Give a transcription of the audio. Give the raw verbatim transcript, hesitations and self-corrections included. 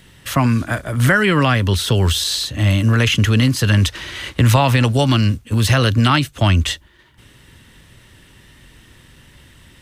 from a, a very reliable source uh, in relation to an incident involving a woman who was held at knife point